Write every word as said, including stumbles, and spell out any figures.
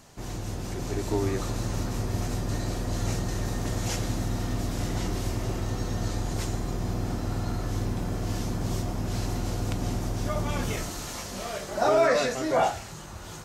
Далеко уехал. Давай, счастливо!